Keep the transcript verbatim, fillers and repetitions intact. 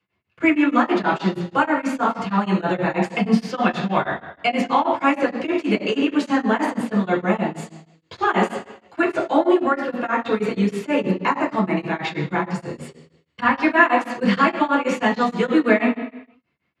Premium luggage options, buttery soft Italian leather bags, and so much more. And it's all priced at fifty to eighty percent less than similar brands. Plus, Quince only works with factories that use safe and ethical manufacturing practices. Pack your bags with high-quality essentials you'll be wearing